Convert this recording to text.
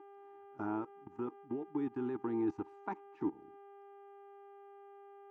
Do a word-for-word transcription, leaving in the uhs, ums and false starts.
uh, that what we're delivering is a factual